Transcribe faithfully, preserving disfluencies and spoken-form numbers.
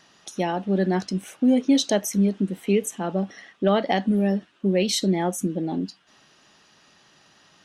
Die Yard wurde nach dem früher hier stationierten Befehlshaber Lord Admiral Horatio Nelson benannt.